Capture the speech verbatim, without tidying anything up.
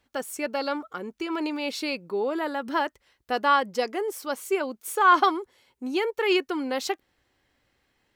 तस्य दलम् अन्तिमनिमेषे गोल् अलभत् तदा जगन् स्वस्य उत्साहं नियन्त्रयितुं न शक्नोत्।